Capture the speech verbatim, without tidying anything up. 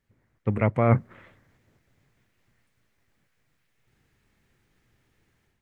Atau berapa?